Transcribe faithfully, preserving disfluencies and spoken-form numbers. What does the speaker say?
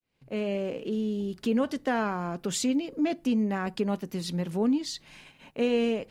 ε, η κοινότητα Τοσίνη με την α, κοινότητα της Μερβούνης. Ε,